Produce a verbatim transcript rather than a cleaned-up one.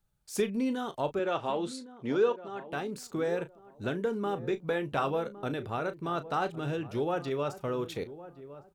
સિડનીના opera house, ન્યૂયોર્કના times square, લંડનમાં big બેન tower અને ભારતમાં તાજ મહેલ જોવા જેવા સ્થળો છે.